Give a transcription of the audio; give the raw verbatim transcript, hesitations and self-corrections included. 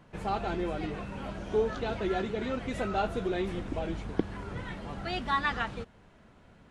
साथ आने वाली है, तो क्या तैयारी करिए और किस अंदाज से बुलाएंगी बारिश को? वो एक गाना गाते